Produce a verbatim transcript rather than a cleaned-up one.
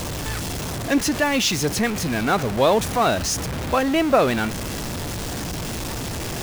And today she's attempting another world first by limboing un-